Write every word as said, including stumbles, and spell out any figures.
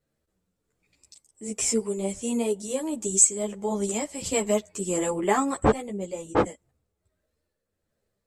Deg tegnatin-agi i d-yeslal Buḍyaf akabar n tegrawla tanemlayt.